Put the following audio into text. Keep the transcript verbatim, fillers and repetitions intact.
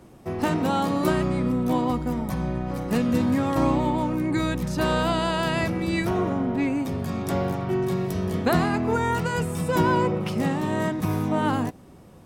And I'll let you walk on, and in your own good time you'll be back where the sun can